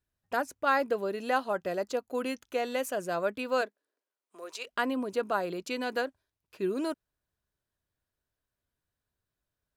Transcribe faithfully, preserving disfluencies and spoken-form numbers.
ताच पांय दवरिल्ल्या होटॅलाचे कूडींत केल्ले सजावटीवर म्हजी आनी म्हजे बायलेची नदर खिळून उरली.